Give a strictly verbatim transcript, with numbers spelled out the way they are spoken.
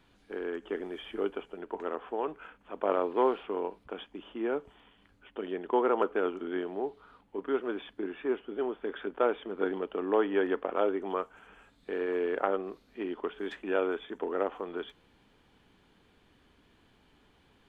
ε, και γνησιότητας των υπογραφών, θα παραδώσω τα στοιχεία στο Γενικό Γραμματέα του Δήμου, ο οποίος με τις υπηρεσίες του Δήμου θα εξετάσει με τα δειγματολόγια, για παράδειγμα, ε, αν οι είκοσι τρεις χιλιάδες υπογράφοντες